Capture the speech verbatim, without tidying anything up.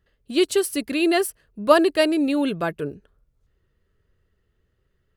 یہِ چھُ سکریٖنَس بۄنہٕ کنہِ نیوٗل بٹُن۔